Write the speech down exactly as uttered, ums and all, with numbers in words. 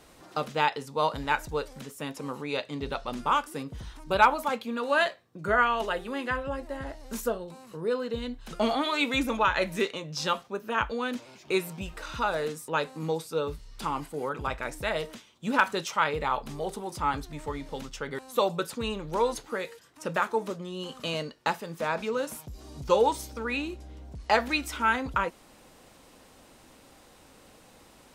of that as well, and that's what the Santa Maria ended up unboxing. But I was like, you know what, girl, like, you ain't got it like that, so reel it in. The only reason why I didn't jump with that one is because, like most of Tom Ford, like I said, you have to try it out multiple times before you pull the trigger. So between Rose Prick, Tobacco Vanille, and Effin' Fabulous, those three, every time I